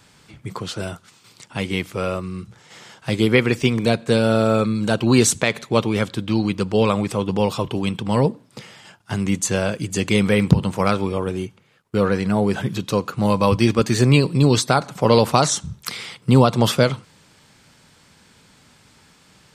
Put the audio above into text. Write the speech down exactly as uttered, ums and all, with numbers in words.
because uh, I gave um, I gave everything that um, that we expect, what we have to do with the ball and without the ball, how to win tomorrow. And it's uh, it's a game very important for us. We already we already know. We don't need to talk more about this, but it's a new new start for all of us, new atmosphere.